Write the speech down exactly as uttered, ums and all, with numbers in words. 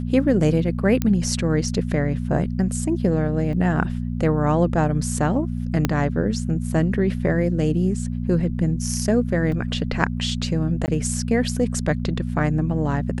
He related a great many stories to Fairyfoot, and singularly enough, they were all about himself and divers and sundry fairy ladies who had been so very much attached to him that he scarcely expected to find them alive at the